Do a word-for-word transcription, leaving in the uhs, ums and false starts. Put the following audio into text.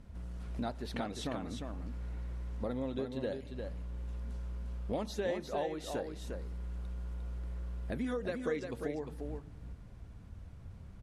Not this kind, Not of, this sermon, kind of sermon, but I'm going to do, it today. do it today. Once saved, Once saved always, saved. always saved. Have you heard Have that, you phrase, heard that before? phrase before?